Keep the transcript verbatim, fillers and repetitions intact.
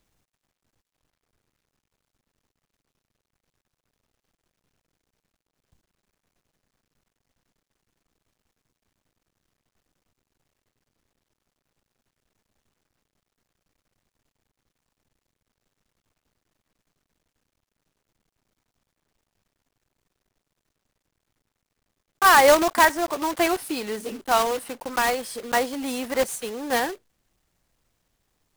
Ah, eu no caso eu não tenho filhos, então eu fico mais, mais livre assim, né?